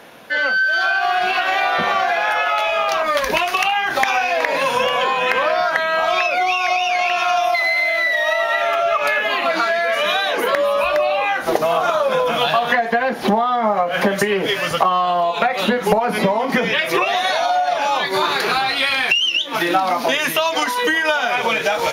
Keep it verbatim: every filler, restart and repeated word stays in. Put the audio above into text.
Okay, the next one can be uh, Backstreet Boys song. Die Sommerspiele!